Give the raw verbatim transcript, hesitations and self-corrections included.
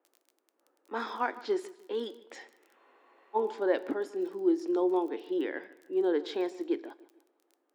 my heart just ached for that person who is no longer here. You know, the chance to get the